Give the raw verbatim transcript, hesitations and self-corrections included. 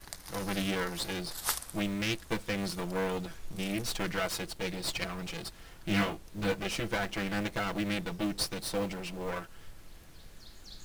over the years is we make the things the world needs to address its biggest challenges. You know, the, the shoe factory in Endicott, we made the boots that soldiers wore